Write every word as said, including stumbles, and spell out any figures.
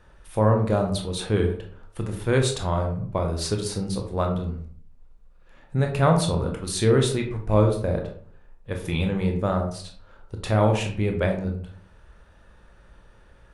Foreign guns was heard for the first time by the citizens of London. In the council it was seriously proposed that, if the enemy advanced, the tower should be abandoned.